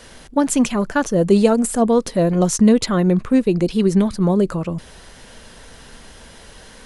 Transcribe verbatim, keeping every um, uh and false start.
Once in Calcutta, the young subaltern lost no time in proving that he was not a mollycoddle.